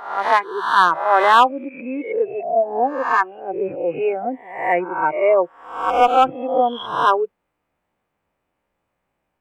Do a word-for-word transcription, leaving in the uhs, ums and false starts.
Ah, olha, algo difícil, com um longo caminho a percorrer antes de sair do papel, a proposta de plano de saúde